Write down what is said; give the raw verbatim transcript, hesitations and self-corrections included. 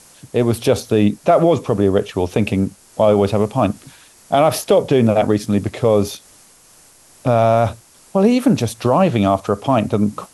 It was just the, that was probably a ritual, thinking I always have a pint. And I've stopped doing that recently because, uh, well, even just driving after a pint doesn't